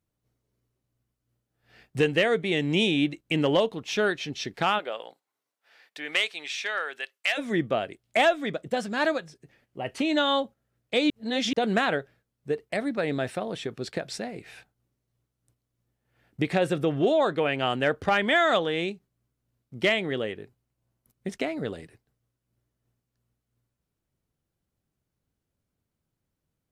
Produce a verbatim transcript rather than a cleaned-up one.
then there would be a need in the local church in Chicago to be making sure that everybody, everybody, it doesn't matter what, Latino, Asian, it doesn't matter, that everybody in my fellowship was kept safe. Because of the war going on there, primarily gang-related. It's gang-related.